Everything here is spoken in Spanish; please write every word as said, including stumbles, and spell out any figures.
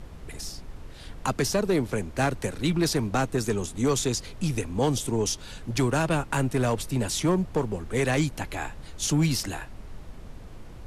A pesar de enfrentar terribles embates de los dioses y de monstruos, lloraba ante la obstinación por volver a Ítaca, su isla.